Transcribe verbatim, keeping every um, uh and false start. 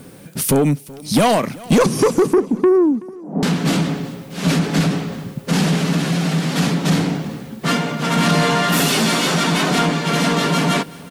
vom Jahr. Juhu!